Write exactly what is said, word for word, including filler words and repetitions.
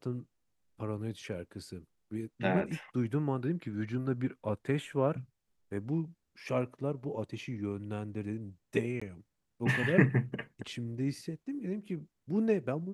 Attım Paranoid şarkısı. Ve bunu Evet. ilk duyduğum an dedim ki vücudumda bir ateş var ve bu şarkılar bu ateşi yönlendirdi. Dedim, damn. O kadar içimde hissettim. Dedim ki bu ne? Ben bunu